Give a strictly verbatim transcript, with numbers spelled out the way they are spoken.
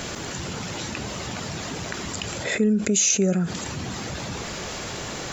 фильм пещера